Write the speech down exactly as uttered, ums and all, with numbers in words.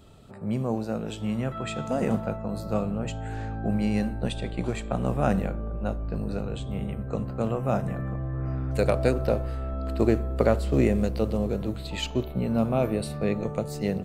Mimo uzależnienia posiadają taką zdolność, umiejętność jakiegoś panowania nad tym uzależnieniem, kontrolowania go. Terapeuta, który pracuje metodą redukcji szkód, nie namawia swojego pacjenta